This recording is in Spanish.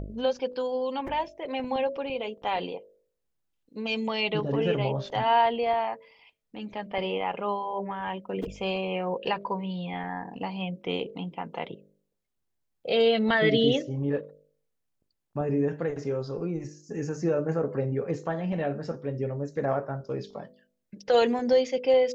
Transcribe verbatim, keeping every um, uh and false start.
los que tú nombraste, me muero por ir a Italia. Me muero Italia por es ir a hermoso. Italia. Me encantaría ir a Roma, al Coliseo, la comida, la gente, me encantaría. Eh, Sí, sí, Madrid, sí, mira, Madrid es precioso. Uy, es- esa ciudad me sorprendió. España en general me sorprendió, no me esperaba tanto de España. todo el mundo dice que